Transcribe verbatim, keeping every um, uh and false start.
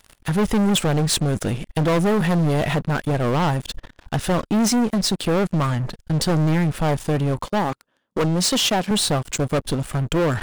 Everything was running smoothly, and although Henriette had not yet arrived, I felt easy and secure of mind until nearing five thirty o'clock, when Missus Shadd herself drove up to the front door.